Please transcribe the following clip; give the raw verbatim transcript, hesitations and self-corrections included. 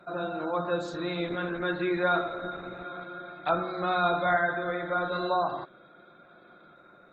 وتسليما مزيدا. أما بعد عباد الله،